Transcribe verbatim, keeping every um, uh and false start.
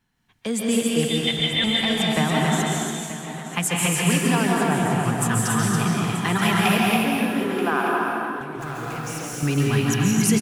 Is the evening as balanced? I suppose we've known for some time, and I have every love. Many ways, music.